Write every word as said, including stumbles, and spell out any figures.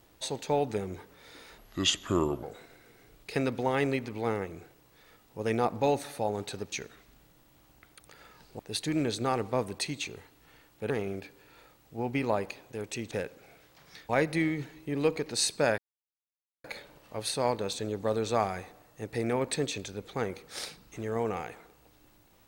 Also told them this parable. Can the blind lead the blind? Will they not both fall into the picture? Well, the student is not above the teacher, but trained will be like their teacher. Why do you look at the speck of sawdust in your brother's eye and pay no attention to the plank in your own eye?